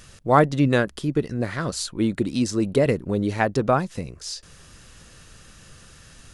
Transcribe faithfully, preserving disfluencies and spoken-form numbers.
Why did you not keep it in the house where you could easily get it when you had to buy things?